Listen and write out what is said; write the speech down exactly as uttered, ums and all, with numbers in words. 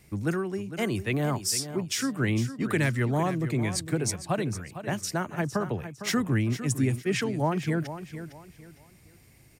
Literally, Literally anything, else. anything else. With TruGreen, True you can have your lawn have looking your lawn as good as a putting green. That's not hyperbole. TruGreen is the official lawn care...